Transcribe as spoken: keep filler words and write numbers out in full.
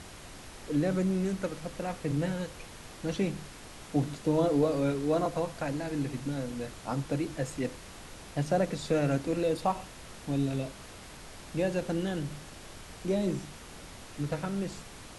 اللعبة دي ان انت بتحط لعب في دماغك، ماشي، وبتتو... و... و... وانا اتوقع اللعب اللي في دماغك ده عن طريق اسئلة. هسألك السؤال هتقول لي صح ولا لا. جاهز يا فنان؟ جاهز؟ متحمس؟